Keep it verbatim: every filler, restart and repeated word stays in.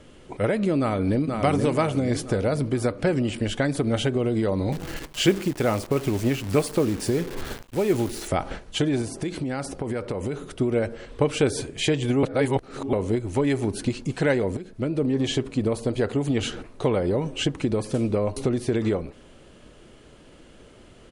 regionalnym bardzo ważne jest teraz, by zapewnić mieszkańcom naszego regionu szybki transport również do stolicy województwa, czyli z tych miast powiatowych, które poprzez sieć dróg wojewódzkich i krajowych będą mieli szybki dostęp, jak również koleją, szybki dostęp do stolicy regionu.